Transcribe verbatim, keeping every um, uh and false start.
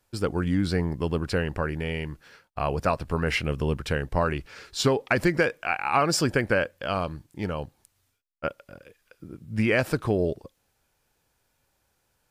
that were using the Libertarian Party name uh, without the permission of the Libertarian Party. So I think that, I honestly think that, um, you know, uh, the ethical